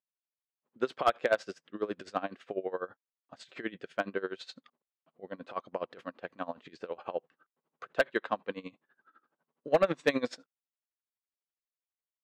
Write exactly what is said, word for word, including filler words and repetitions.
this podcast is really designed for uh, security defenders. We're going to talk about different technologies that will help protect your company. One of the things